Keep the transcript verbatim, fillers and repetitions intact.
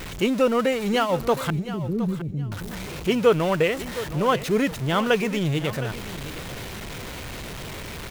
ᱤᱧ ᱫᱚ ᱱᱚᱰᱮ ᱤᱧᱟᱹᱜ ᱚᱠᱛᱚ ᱠᱷᱟᱱ ᱤᱧ ᱫᱚ ᱱᱚᱰᱮ ᱱᱚᱣᱟ ᱪᱩᱨᱤᱛ ᱧᱟᱢ ᱞᱟᱹᱜᱤᱫ ᱤᱧ ᱦᱮᱡ ᱟᱠᱟᱱᱟ ᱾